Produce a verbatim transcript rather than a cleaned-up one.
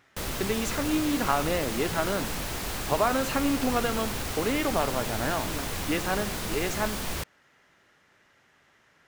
근데 이 상임위 다음에 예산은 법안은 상임위 통과되면 본회의로 바로 가잖아요. 예산은 예산